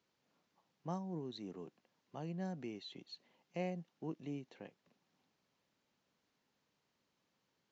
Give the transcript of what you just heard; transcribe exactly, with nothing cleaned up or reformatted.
Mount Rosie Road Marina Bay Suites and Woodleigh Track